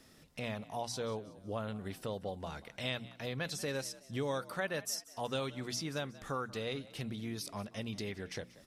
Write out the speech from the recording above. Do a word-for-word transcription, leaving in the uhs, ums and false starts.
and also one refillable mug. And I meant to say this, your credits, although you receive them per day, can be used on any day of your trip.